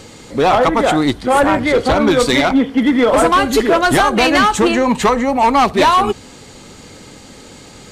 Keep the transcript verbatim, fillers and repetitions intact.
Ya kapat şu it. Sen, sen bilirsin ya. O zaman çık Ramazan Bey, ne yapayım? Ya benim çocuğum çocuğum on altı yaşında.